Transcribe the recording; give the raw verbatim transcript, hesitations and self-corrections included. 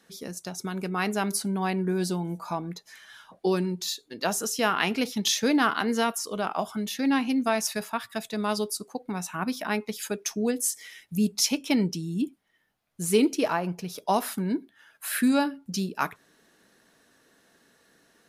ist, dass man gemeinsam zu neuen Lösungen kommt. Und das ist ja eigentlich ein schöner Ansatz oder auch ein schöner Hinweis für Fachkräfte, mal so zu gucken, was habe ich eigentlich für Tools, wie ticken die, sind die eigentlich offen für die Aktivität?